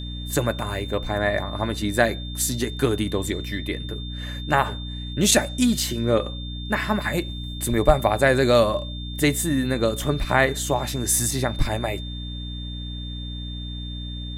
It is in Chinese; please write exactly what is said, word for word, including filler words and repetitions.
这么大一个拍卖行，他们其实在世界各地都是有据点的。那你想疫情了，那他们还怎么有办法在这个这次那个春拍刷新了十四项拍卖？